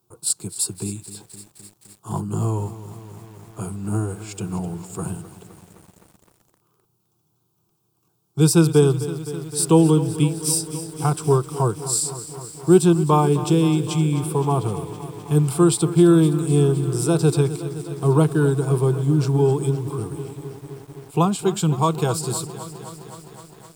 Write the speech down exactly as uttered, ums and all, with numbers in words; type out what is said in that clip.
but skips a beat. I'll know I've nourished an old friend. This has been Stolen Beats, Patchwork Hearts, written by J G Formato, and first appearing in Zetetic, a record of unusual inquiry. Flash Fiction Podcast is